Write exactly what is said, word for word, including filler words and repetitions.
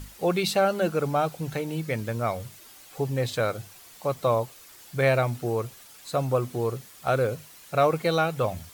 ओडिशा नोगोरमा खुंथायनि बेन्दोंआव भुबनेश्वर, कटक, बेरहामपुर, सम्बलपुर आरो राउरकेला दं।